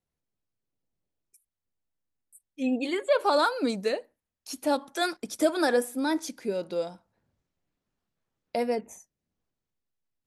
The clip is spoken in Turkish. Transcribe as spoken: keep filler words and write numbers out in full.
İngilizce falan mıydı? Kitaptan, kitabın arasından çıkıyordu. Evet.